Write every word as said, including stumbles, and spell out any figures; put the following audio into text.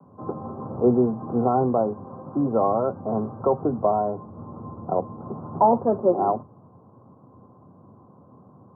It is designed by Cesar and sculpted by Alp. Alta. Alp.